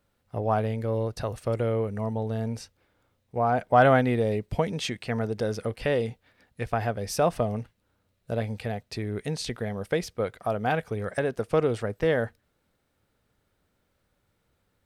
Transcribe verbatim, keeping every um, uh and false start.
a wide angle, telephoto, a normal lens. Why, why do I need a point and shoot camera that does okay if I have a cell phone that I can connect to Instagram or Facebook automatically or edit the photos right there?